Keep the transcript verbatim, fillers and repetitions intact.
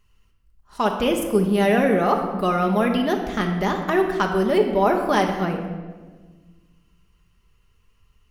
সতেজ কুঁহিয়াৰৰ ৰস গৰমৰ দিনত ঠাণ্ডা আৰু খাবলৈ বৰ সোৱাদ হয়।